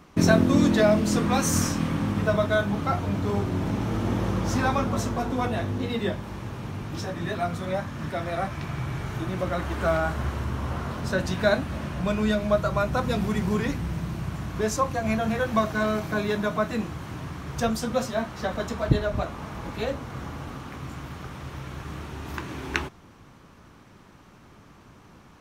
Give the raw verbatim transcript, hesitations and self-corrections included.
Satu jam sebelas kita bakalan buka untuk silaman persepatuannya. Ini dia, bisa dilihat langsung ya di kamera. Ini bakal kita sajikan menu yang mantap-mantap, yang gurih-gurih. Besok yang hedon-hedon bakal kalian dapatin jam sebelas ya. Siapa cepat dia dapat. Oke. Okay?